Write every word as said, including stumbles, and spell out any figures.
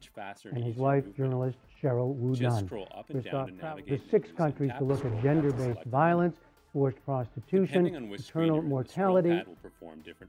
faster. And his wife, journalist Cheryl Wu Just Dunn. Scroll up and down to navigate the six countries to look at gender-based violence, forced prostitution, maternal mortality.